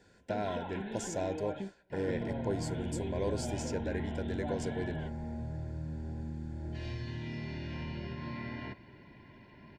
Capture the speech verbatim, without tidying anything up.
del passato e, e poi sono insomma loro stessi a dare vita a delle cose poi del...